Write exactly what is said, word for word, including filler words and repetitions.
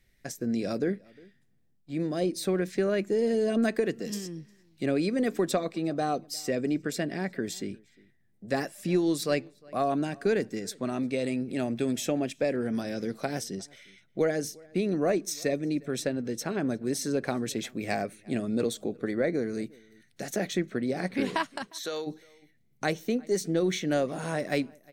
less than the other, you might sort of feel like, eh, I'm not good at this. Mm. You know, even if we're talking about seventy percent accuracy, that feels like, oh, I'm not good at this when I'm getting, you know, I'm doing so much better in my other classes. Whereas being right seventy percent of the time, like this is a conversation we have, you know, in middle school pretty regularly, that's actually pretty accurate. So I think this notion of, ah, I,